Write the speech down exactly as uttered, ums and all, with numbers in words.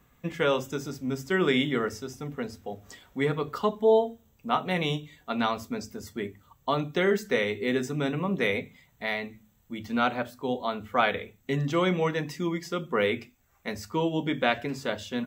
Trails, this is Mister Lee, your assistant principal. We have a couple, not many, announcements this week. On Thursday, it is a minimum day, and we do not have school on Friday. Enjoy more than two weeks of break, and school will be back in session